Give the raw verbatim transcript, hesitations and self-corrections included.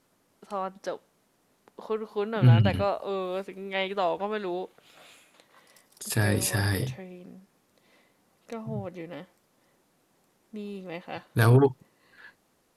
ตอนจบคุ้นๆแบบนั้นแต่ก็เออไงต่อก็ไม่รู้ใช่ใช่ก็โหดอยู่นะมีอีกไหมคะแล้ว